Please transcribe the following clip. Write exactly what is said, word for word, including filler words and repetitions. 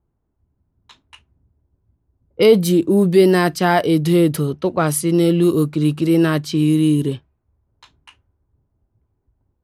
E ji ube na-acha edo edo tụkwasị n'elu okirikiri na-acha ire ire.